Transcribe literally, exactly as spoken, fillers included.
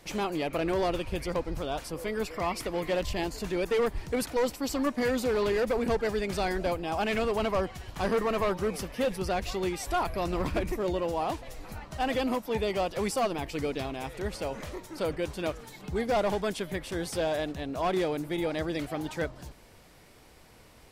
Mountain yet, but I know a lot of the kids are hoping for that, so fingers crossed that we'll get a chance to do it. They were it was closed for some repairs earlier, but we hope everything's ironed out now. And I know that one of our I heard one of our groups of kids was actually stuck on the ride for a little while. And again, hopefully they got we saw them actually go down after, so so good to know. We've got a whole bunch of pictures uh, and, and audio and video and everything from the trip.